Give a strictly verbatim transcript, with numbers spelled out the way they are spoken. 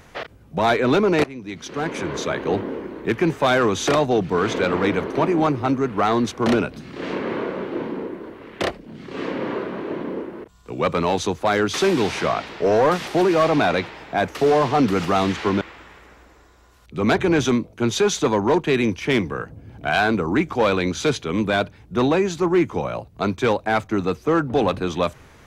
By eliminating the extraction cycle, it can fire a salvo burst at a rate of twenty-one hundred rounds per minute. The weapon also fires single shot or fully automatic at four hundred rounds per minute. The mechanism consists of a rotating chamber and a recoiling system that delays the recoil until after the third bullet has left.